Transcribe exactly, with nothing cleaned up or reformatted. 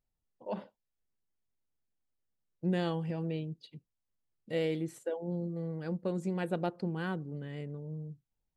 Oh, não, realmente. É, eles são. É um pãozinho mais abatumado, né? Não.